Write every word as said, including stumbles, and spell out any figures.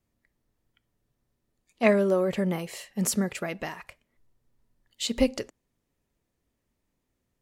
Era lowered her knife and smirked right back. She picked it.